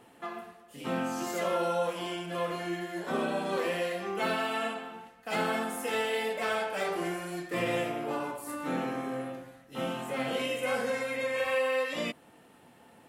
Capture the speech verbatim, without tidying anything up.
必勝祈る応援団、完成高く天をつく、いざいざ震え